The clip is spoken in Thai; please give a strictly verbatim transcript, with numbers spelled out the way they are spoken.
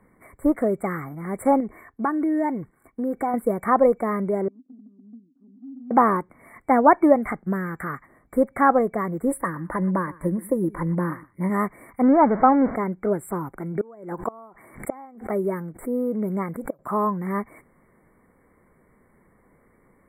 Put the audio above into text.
ที่เคยจ่ายนะคะเช่นบางเดือนมีการเสียค่าบริการเดือนบาทแต่ว่าเดือนถัดมาค่ะคิดค่าบริการอยู่ที่ สามพัน บาทถึง สี่พัน บาทนะคะอันนี้อาจจะต้องมีการตรวจสอบกันด้วยแล้วก็แจ้งไปยังที่หน่วยงานที่เกี่ยวข้องนะคะ